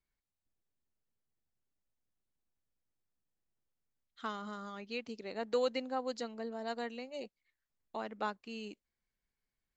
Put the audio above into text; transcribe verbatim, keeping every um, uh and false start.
हाँ हाँ हाँ, ये ठीक रहेगा। दो दिन का वो जंगल वाला कर लेंगे और बाकी